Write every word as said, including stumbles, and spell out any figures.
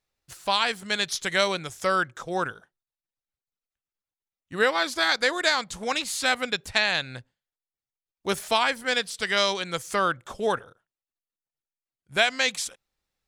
five minutes to go in the third quarter. You realize that? They were down twenty-seven to ten with five minutes to go in the third quarter. That makes